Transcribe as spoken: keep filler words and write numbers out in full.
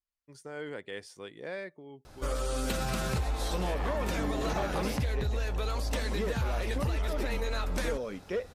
now, I guess, like, yeah, go, go. I'm scared to live, but I'm scared to die. It's like it's pain and I bear.